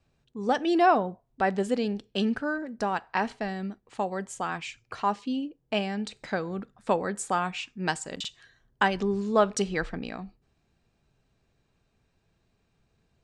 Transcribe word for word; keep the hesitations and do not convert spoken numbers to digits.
Let me know by visiting anchor.fm forward slash coffee and code forward slash message. I'd love to hear from you.